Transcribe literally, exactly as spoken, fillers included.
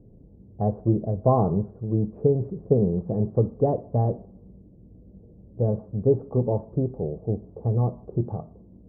as we advance, we change things and forget that there's this group of people who cannot keep up.